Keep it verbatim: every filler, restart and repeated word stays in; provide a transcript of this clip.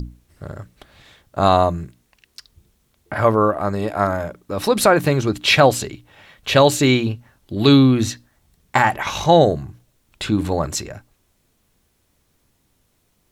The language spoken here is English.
Uh, um, however, on the uh, the flip side of things with Chelsea, Chelsea lose at home to Valencia.